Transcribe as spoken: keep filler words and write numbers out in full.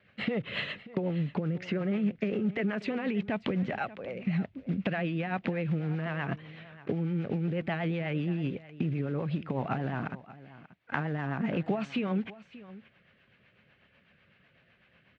con conexiones internacionalistas, pues ya pues traía pues una un, un detalle ahí ideológico a la a la ecuación.